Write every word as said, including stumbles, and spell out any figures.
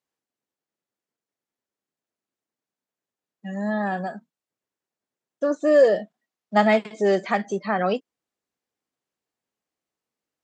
啊，那是不是男孩子弹吉他很容易